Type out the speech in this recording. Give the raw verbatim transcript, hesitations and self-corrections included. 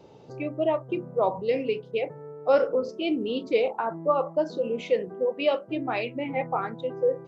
उसके ऊपर आपकी प्रॉब्लम लिखिए और उसके नीचे आपको आपका सॉल्यूशन जो भी आपके माइंड में है पांच